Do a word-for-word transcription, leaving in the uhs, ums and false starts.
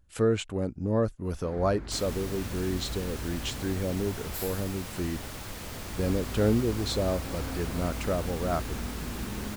First went north with a light southerly breeze till it reached three hundred or four hundred feet. Then it turned to the south but did not travel rapidly.